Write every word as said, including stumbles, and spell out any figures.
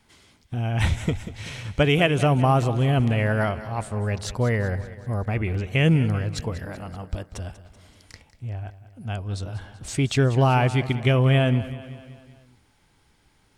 Uh, but he had his own mausoleum there uh, off of Red Square, or maybe it was in Red Square, I don't know. But uh, yeah, that was a feature of life. You could go in